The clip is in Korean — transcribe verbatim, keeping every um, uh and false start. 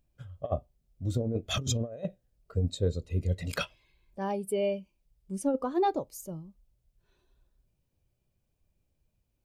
아, 무서우면 바로 전화해. 근처에서 대기할 테니까. 나 이제 무서울 거 하나도 없어.